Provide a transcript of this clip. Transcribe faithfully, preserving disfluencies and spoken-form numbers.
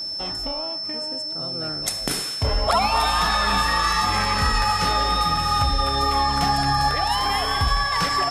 This is probably oh